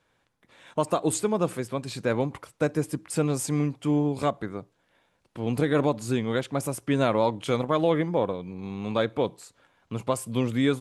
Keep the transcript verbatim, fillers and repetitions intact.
Lá está, o sistema da Face do anti-cheat é bom porque detecta esse tipo de cenas assim muito rápida. Tipo, um triggerbotzinho, o gajo começa a spinar ou algo do género, vai logo embora, não dá hipótese. No espaço de uns dias